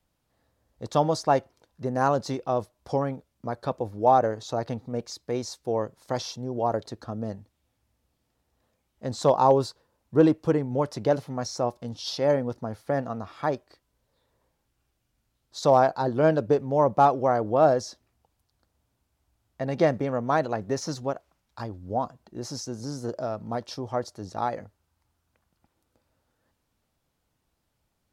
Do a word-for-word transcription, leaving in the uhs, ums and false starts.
It's almost like the analogy of pouring my cup of water so I can make space for fresh new water to come in. And so I was really putting more together for myself and sharing with my friend on the hike. So I, I learned a bit more about where I was. And again, being reminded, like, this is what I want. This is, this is uh, my true heart's desire.